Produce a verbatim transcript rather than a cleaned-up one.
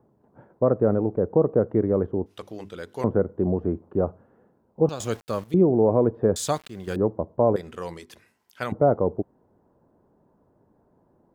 Vartiainen lukee korkeakirjallisuutta, kuuntelee konserttimusiikkia, osaa soittaa viulua, hallitsee sakin ja jopa palindromit. Hän on pääkaupunki.